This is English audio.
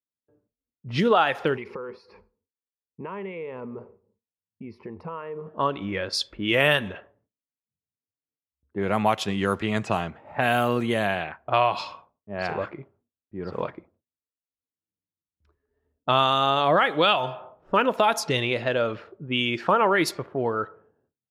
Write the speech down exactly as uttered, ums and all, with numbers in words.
July thirty-first, nine a.m. Eastern Time on E S P N. Dude, I'm watching it European time. Hell yeah. Oh, yeah. So lucky. Beautiful. So lucky. Uh, all right, well, final thoughts, Danny, ahead of the final race before